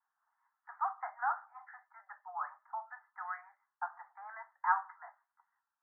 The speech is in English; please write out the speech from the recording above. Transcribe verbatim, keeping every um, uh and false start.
The book that most interested the boy told the stories of the famous alchemists.